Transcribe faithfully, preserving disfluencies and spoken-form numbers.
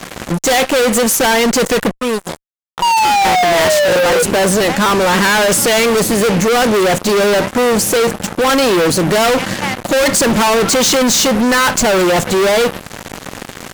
decades of scientific approval. Vice President Kamala Harris saying this is a drug the F D A approved safe twenty years ago. Courts and politicians should not tell the F D A